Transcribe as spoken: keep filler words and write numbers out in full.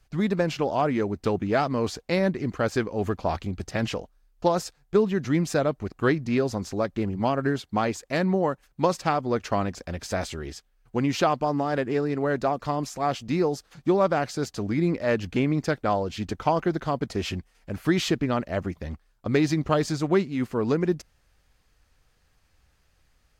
three-dimensional audio with Dolby Atmos, and impressive overclocking potential. Plus, build your dream setup with great deals on select gaming monitors, mice, and more must-have electronics and accessories. When you shop online at alienware.com slash deals, you'll have access to leading-edge gaming technology to conquer the competition and free shipping on everything. Amazing prices await you for a limited